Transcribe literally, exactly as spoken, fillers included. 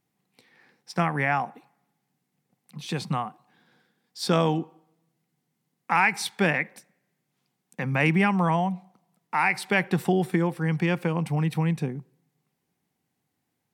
It's not reality. It's just not. So I expect, and maybe I'm wrong, I expect a full field for N P F L in twenty twenty-two.